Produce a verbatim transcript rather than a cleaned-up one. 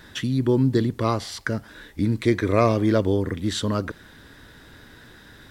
Cibon de li pasca, in che gravi labor gli sono ag